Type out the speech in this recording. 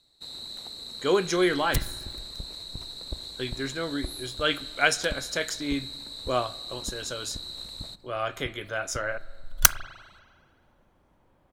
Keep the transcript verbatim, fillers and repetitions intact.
Go enjoy your life. Like, there's no re- there's like I was, te- I was texting. Well, I won't say this. I was. Well, I can't get that. Sorry.